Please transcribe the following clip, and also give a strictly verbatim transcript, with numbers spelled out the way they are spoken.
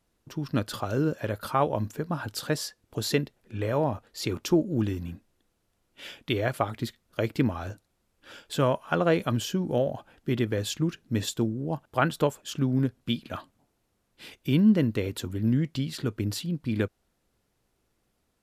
to tusind og tredive er der krav om femoghalvtreds procent lavere C O to udledning. Det er faktisk rigtig meget. Så allerede om syv år vil det være slut med store brændstofslugende biler. Inden den dato vil nye diesel- og benzinbiler